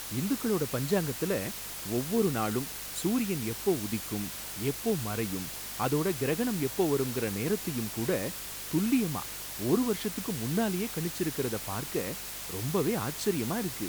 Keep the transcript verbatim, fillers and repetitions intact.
இந்துக்களோட பஞ்சாங்கத்துல ஒவ்வொரு நாளும் சூரியன் எப்போ உதிக்கும், எப்போ மறையும், அதோட கிரகணம் எப்போ வருங்கிற நேரத்தையும் கூட துல்லியமா ஒரு வருஷத்துக்கு முன்னாலேயே கணிச்சிருக்கிறத பார்க்க ரொம்பவே ஆச்சரியமா இருக்கு.